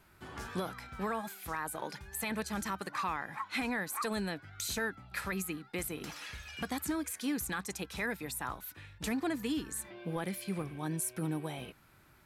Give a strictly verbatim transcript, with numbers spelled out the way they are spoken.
Look, we're all frazzled. Sandwich on top of the car. Hanger still in the shirt, crazy busy. But that's no excuse not to take care of yourself. Drink one of these. What if you were one spoon away?